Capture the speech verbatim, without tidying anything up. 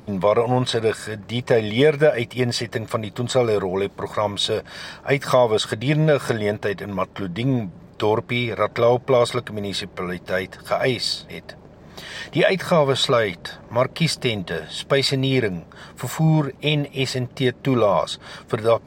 waarin ons 'n gedetailleerde uiteensetting van die Toensal-Erole-program se uitgawes gedurende 'n geleentheid in Matloding dorpie, Ratlao plaaslike munisipaliteit geëis het. Die uitgawes sluit markiestente, spysenering, vervoer en S en T toelaas vir